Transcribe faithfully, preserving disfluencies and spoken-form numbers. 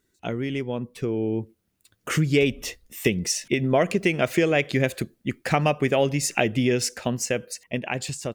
I really want to create things. In marketing, I feel like you have to you come up with all these ideas, concepts, and I just thought,